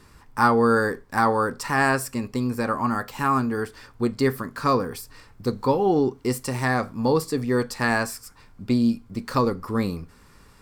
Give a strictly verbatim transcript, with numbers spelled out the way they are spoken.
our our tasks and things that are on our calendars with different colors. The goal is to have most of your tasks be the color green.